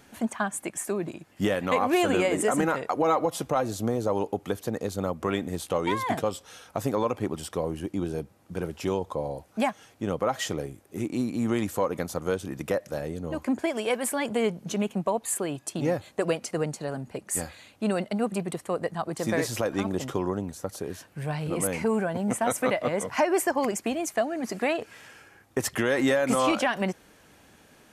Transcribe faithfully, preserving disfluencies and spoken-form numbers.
fantastic story. Yeah, no, it absolutely. really is, isn't I mean, it? I, what, what surprises me is how uplifting it is and how brilliant his story yeah. is, because I think a lot of people just go, he was a bit of a joke, or... Yeah. You know, but actually, he, he really fought against adversity to get there, you know. No, completely. It was like the Jamaican bobsleigh team yeah. that went to the Winter Olympics. Yeah. You know, and, and nobody would have thought that that would ever See, this is like the happen. English Cool Runnings, that's it. Is. Right, you know it's I mean? Cool Runnings, that's what it is. How was the whole experience filming? Was it great? It's great, yeah, no... Hugh Jackman...